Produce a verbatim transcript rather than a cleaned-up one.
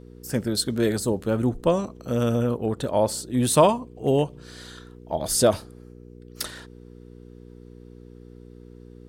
Så tenkte vi skulle bevege oss over på Europa, over til U S A og Asia.